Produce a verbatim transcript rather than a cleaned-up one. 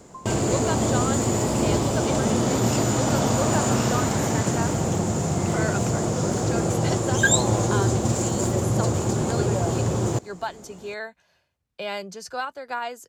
Look up John and look up Abraham Lincoln. Look up, look up John Dispenza. Or, I'm sorry, Joe Dispenza. Um, if you see that something's really kicking your butt into gear. And just go out there, guys,